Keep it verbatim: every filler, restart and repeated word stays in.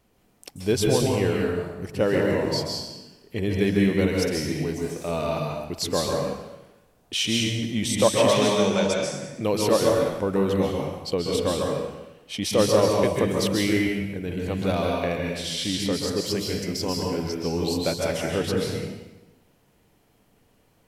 This, this one here with Karrion Kross in his debut of N X T with uh, with Scarlett. She you start. She starts, no, it started. Bordeaux's gone, so it's just Scarlett. She starts off in front of the screen, and then he comes out, and she starts lip syncing to the song because those that's actually her singing.